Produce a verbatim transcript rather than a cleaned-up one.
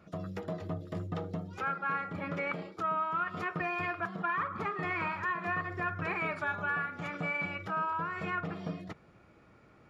बाबा ठले कोन पे बाबा ठले अरज पे बाबा ठले